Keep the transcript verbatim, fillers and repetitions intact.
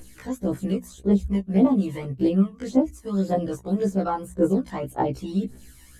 Christoph Nitz spricht mit Melanie Wendling, Geschäftsführerin des Bundesverbands Gesundheits-I T,